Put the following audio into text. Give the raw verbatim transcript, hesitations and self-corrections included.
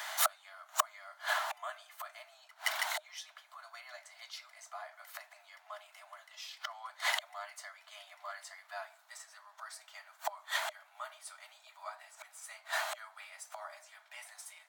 for your for your money, for any. Usually people, the way they like to hit you is by affecting your money. They want to destroy your monetary gain, your monetary value. This is a reversing candle for your money. So any evil eye that's been sent your way as far as your business is,